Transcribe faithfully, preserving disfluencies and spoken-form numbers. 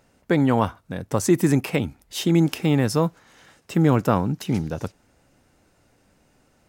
흑백 영화 네, The Citizen Kane, 시민 케인에서 팀명을 따온 팀입니다.